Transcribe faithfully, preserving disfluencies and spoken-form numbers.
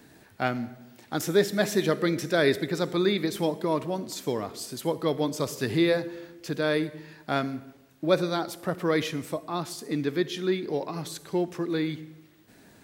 Um, and so this message I bring today is because I believe it's what God wants for us. It's what God wants us to hear today, um, whether that's preparation for us individually or us corporately.